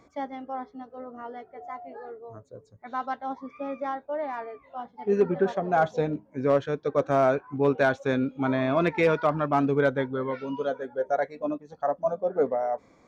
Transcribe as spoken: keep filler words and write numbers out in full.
ইচ্ছা আমি পড়াশোনা করব, ভালো একটা চাকরি করব। আচ্ছা আচ্ছা। আর বাবাটা অসুস্থ হয়ে যাওয়ার পরে আর পড়াশোনা। এই যে ভিডিওর সামনে আসছেন, এই যে অসত্য কথা বলতে আসছেন, মানে অনেকেই হয়তো আপনার বান্ধবীরা দেখবে বা বন্ধুরা দেখবে, তারা কি কোনো কিছু খারাপ মনে করবে বা